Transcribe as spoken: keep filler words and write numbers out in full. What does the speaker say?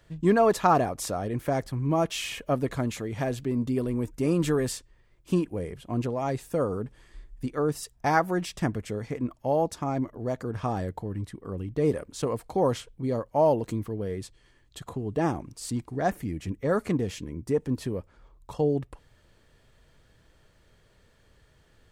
You know it's hot outside. In fact, much of the country has been dealing with dangerous heat waves. On July third, the Earth's average temperature hit an all-time record high, according to early data. So, of course, we are all looking for ways to cool down, seek refuge in air conditioning, dip into a cold pool.